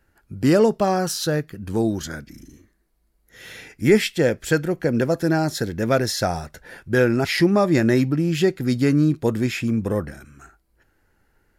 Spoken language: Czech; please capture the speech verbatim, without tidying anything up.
Bělopásek dvouřadý. Ještě před rokem devatenáct set devadesát byl na Šumavě nejblíže k vidění pod Vyšším Brodem.